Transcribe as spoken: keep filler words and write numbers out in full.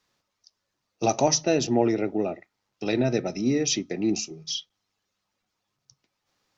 La costa és molt irregular, plena de badies i penínsules.